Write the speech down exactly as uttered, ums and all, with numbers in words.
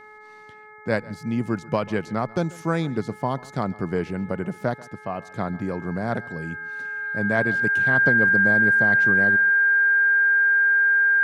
That Sneevers budget's not been framed as a Foxconn provision, but it affects the Foxconn deal dramatically, and that is the capping of the manufacturing agriculture